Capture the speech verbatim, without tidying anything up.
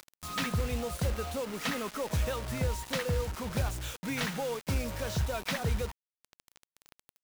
ビートに乗せて飛ぶ火の粉 エルティーエス ステレオ焦がす B-boy 引火した明かりが